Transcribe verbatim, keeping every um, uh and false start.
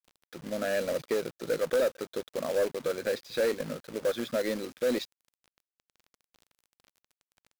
mõne eelnevalt keedetud ega põletatud, kuna valgud olid hästi säilinud, lubas üsna kindlalt välist